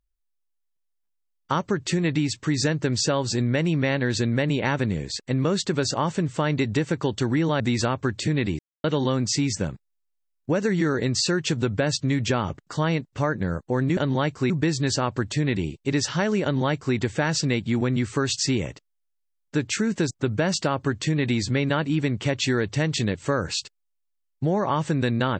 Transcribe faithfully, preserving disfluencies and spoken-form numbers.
Opportunities present themselves in many manners and many avenues, and most of us often find it difficult to realize these opportunities, let alone seize them. Whether you're in search of the best new job, client, partner, or new unlikely business opportunity, it is highly unlikely to fascinate you when you first see it. The truth is, the best opportunities may not even catch your attention at first. More often than not,